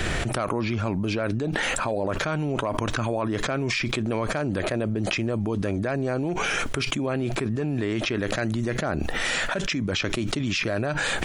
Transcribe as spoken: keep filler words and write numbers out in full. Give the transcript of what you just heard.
تا ڕۆژی هەڵبژاردن هەواڵەکان و راپۆرتە هەواڵیەکان و شیکردنەوەکان دەکەنە بنچینە بۆ دەنگدانیان و پشتیوانیکردن لە یەکێ لە کاندیدەکان. هەرچی بەشەکەی تریشیانە